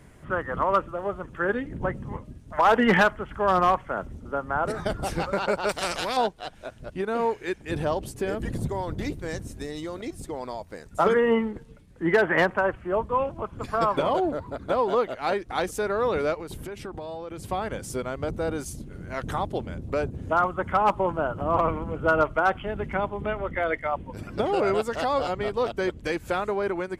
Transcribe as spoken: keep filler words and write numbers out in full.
Second, hold on. So that wasn't pretty? Like, why do you have to score on offense? Does that matter? Well, you know, it, it helps, Tim. If you can score on defense, then you don't need to score on offense. I mean, you guys anti-field goal? What's the problem? No, no. Look, I, I said earlier that was Fisher ball at his finest, and I meant that as a compliment. But that was a compliment. Oh, was that a backhanded compliment? What kind of compliment? No, it was a compliment. I mean, look, they they found a way to win the game.